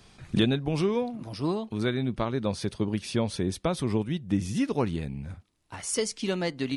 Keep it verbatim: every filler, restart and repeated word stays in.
Lionel, bonjour. Bonjour. Vous allez nous parler dans cette rubrique Science et Espace aujourd'hui des hydroliennes. À seize kilomètres de